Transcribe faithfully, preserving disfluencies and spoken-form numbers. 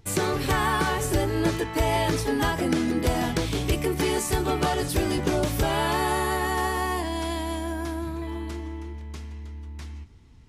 Somehow setting up the pants for knocking them down. It can feel simple, but it's really profound.